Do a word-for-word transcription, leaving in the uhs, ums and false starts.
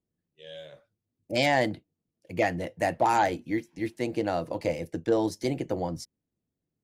Yeah. And again, that that bye, you're you're thinking of, okay, if the Bills didn't get the ones